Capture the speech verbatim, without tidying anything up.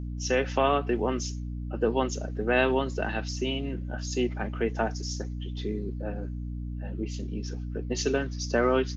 So far, the ones the ones the rare ones that I have seen, I've seen pancreatitis secondary to uh, uh, recent use of prednisolone, to steroids.